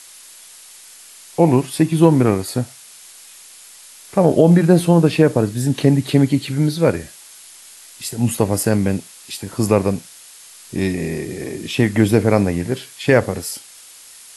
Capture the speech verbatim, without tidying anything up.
Olur. sekiz on bir arası. Tamam, on birden sonra da şey yaparız. Bizim kendi kemik ekibimiz var ya. İşte Mustafa, sen, ben, işte kızlardan eee, şey Gözde falan da gelir. Şey yaparız.